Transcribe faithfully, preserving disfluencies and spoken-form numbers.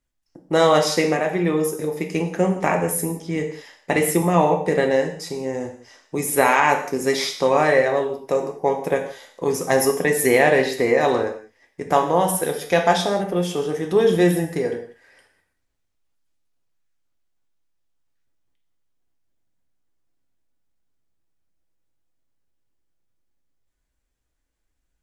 Não, achei maravilhoso. Eu fiquei encantada, assim, que parecia uma ópera, né? Tinha os atos, a história, ela lutando contra os- as outras eras dela e tal. Nossa, eu fiquei apaixonada pelo show, já vi duas vezes inteiro.